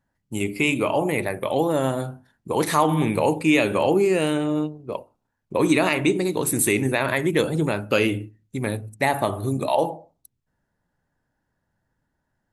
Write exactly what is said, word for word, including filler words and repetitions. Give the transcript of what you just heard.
Nhiều khi gỗ này là gỗ ờ, gỗ thông, gỗ kia là gỗ với, ờ, gỗ gỗ gì đó ai biết, mấy cái gỗ xịn xịn thì sao ai biết được, nói chung là tùy, nhưng mà đa phần hương gỗ.